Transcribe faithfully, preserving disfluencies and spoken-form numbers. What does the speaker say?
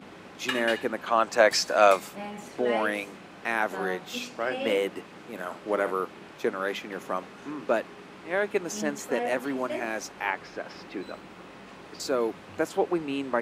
generic in the context of boring, average, right. mid, you know, whatever generation you're from, mm. but generic in the sense that everyone has access to them. So that's what we mean by